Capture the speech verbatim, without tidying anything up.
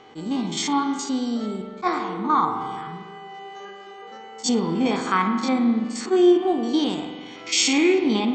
映双栖戴帽梁。九月寒针催木叶，十年